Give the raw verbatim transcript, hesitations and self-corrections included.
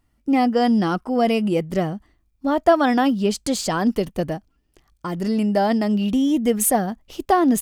ಬೆಳಗ್ನ್ಯಾಗ ನಾಕುವರಿಗ್ ಎದ್ರ ವಾತಾವರಣ ಎಷ್ಟ ಶಾಂತಿರ್ತದ, ಅದ್ರ್ಲಿಂದ ನಂಗ್ ಇಡೀ ದಿವ್ಸ ಹಿತಾ ಅನಸ್ತದ.